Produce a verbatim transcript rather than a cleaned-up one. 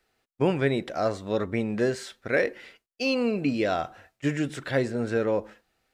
Bun venit, azi vorbim despre India, Jujutsu Kaisen Zero